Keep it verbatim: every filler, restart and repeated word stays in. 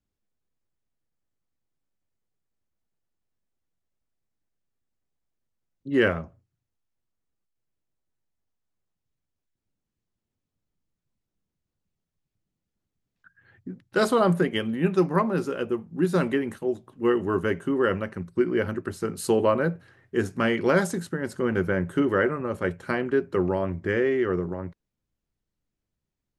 Yeah. That's what I'm thinking. You know, the problem is uh, the reason I'm getting cold where, where Vancouver, I'm not completely one hundred percent sold on it, is my last experience going to Vancouver. I don't know if I timed it the wrong day or the wrong